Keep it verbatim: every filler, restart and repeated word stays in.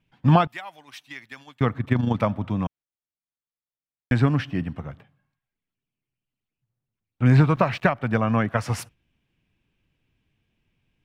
Numai diavolul știe de multe ori cât e mult am putut noi. Dumnezeu nu știe, din păcate. Dumnezeu tot așteaptă de la noi ca să